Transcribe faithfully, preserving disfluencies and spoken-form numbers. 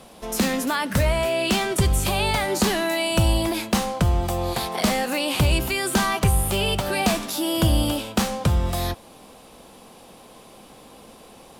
Turns my gray into tangerine. Every hay feels like a secret key.